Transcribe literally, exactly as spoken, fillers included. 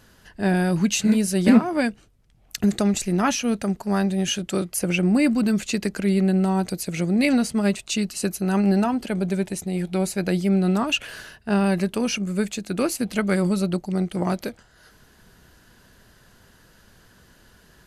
е, гучні заяви, в тому числі нашого там командування, що то це вже ми будемо вчити країни НАТО, це вже вони в нас мають вчитися, це нам не нам треба дивитись на їх досвід, а їм на наш. Е, для того, щоб вивчити досвід, треба його задокументувати.